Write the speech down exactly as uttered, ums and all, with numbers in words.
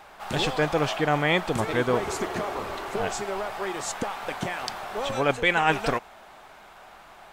Adesso tenta lo schienamento, ma credo eh. ci vuole ben altro.